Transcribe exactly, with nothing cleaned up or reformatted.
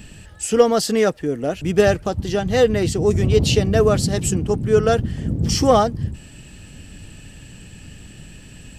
Sulamasını yapıyorlar. Biber, patlıcan her neyse o gün yetişen ne varsa hepsini topluyorlar. Şu an